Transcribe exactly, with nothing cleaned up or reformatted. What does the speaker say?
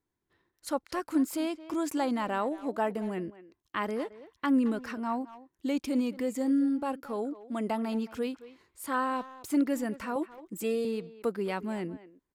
सप्ता खुनसे क्रुज लाइनाराव हगारदोंमोन आरो आंनि मोखांआव लैथोनि गोजोन बारखौ मोनदांनायनिख्रुइ साबसिन गोजोनथाव जेबो गैयामोन।